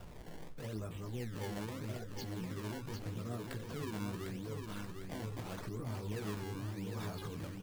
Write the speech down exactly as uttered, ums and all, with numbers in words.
ee la rabo booqashada federaalka ee uu wareeyo cashuuraha loo ururiyo waxa kale